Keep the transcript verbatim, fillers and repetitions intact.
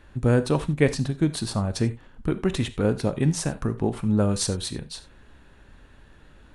Birds often get into good society, but British birds are inseparable from low associates.